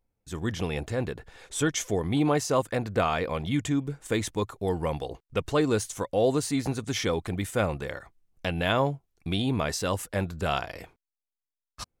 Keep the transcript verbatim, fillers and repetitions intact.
As originally intended. Search for Me, Myself, and Die on YouTube, Facebook, or Rumble. The playlists for all the seasons of the show can be found there. And now, Me, Myself, and Die.